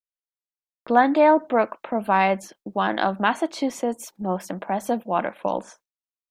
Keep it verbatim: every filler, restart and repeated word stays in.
Glendale Brook provides one of Massachusetts' most impressive waterfalls.